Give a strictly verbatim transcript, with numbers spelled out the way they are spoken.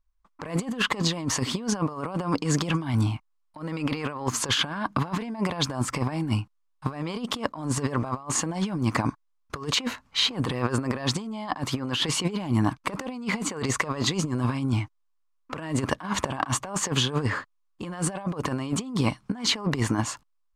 Прадедушка Джеймса Хьюза был родом из Германии. Он эмигрировал в США во время гражданской войны. В Америке он завербовался наемником, получив щедрое вознаграждение от юноши-северянина, который не хотел рисковать жизнью на войне. Прадед автора остался в живых и на заработанные деньги начал бизнес.